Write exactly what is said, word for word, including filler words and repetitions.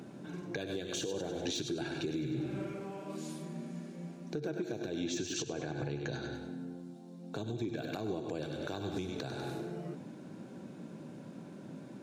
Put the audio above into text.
dan yang seorang di sebelah kirimu. Tetapi kata Yesus kepada mereka, kamu tidak tahu apa yang kamu minta.